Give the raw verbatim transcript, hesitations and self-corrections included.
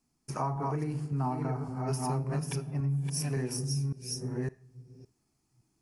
arguably Naga, the serpent in Slayers.